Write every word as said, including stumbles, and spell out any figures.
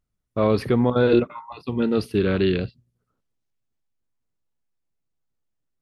¿A vos qué modelo más o menos tirarías?